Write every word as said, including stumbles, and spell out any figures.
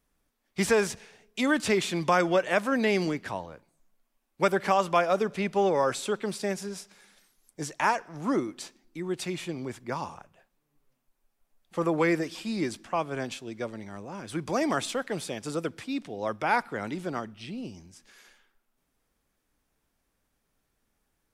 He says, irritation, by whatever name we call it, whether caused by other people or our circumstances, is at root irritation with God for the way that he is providentially governing our lives. We blame our circumstances, other people, our background, even our genes.